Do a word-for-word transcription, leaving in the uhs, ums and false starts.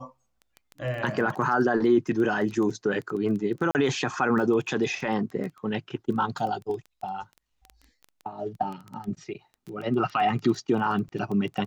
Eh... Anche l'acqua calda lì ti dura il giusto, ecco, quindi però riesci a fare una doccia decente, ecco, non è che ti manca la doccia calda, anzi, volendo la fai anche ustionante, la puoi mettere